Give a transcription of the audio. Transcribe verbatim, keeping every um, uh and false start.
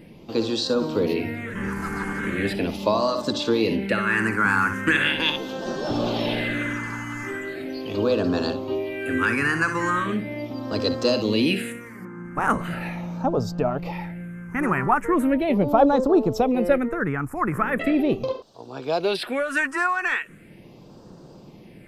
Because you're so pretty. You're just gonna fall off the tree and die on the ground. Hey, wait a minute. Am I gonna end up alone? Like a dead leaf? Wow, that was dark. Anyway, watch Rules of Engagement five nights a week at seven and seven thirty on forty-five T V. Oh my God, those squirrels are doing it!